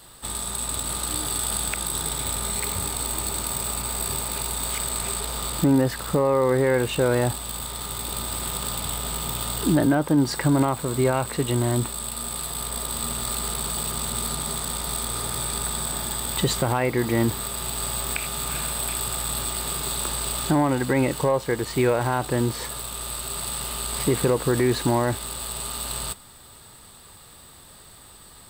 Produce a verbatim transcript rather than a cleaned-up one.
Bring this core over here to show you that nothing's coming off of the oxygen end. Just the hydrogen. I wanted to bring it closer to see what happens. See if it'll produce more.